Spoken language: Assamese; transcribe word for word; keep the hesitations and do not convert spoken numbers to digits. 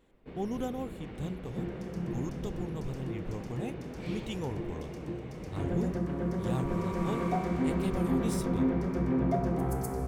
অনুদানৰ সিদ্ধান্ত গুৰুত্বপূৰ্ণভাৱে নিৰ্ভৰ কৰে মিটিঙৰ ওপৰত আৰু ইয়াৰ ফলাফল একেবাৰে অনিশ্চিত।